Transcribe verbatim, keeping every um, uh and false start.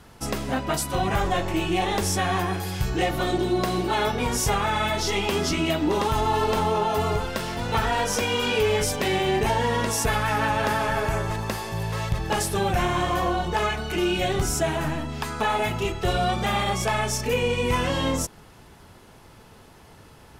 Da Pastoral da Criança, levando uma mensagem de amor, paz e esperança. Pastoral da Criança, para que todas as crianças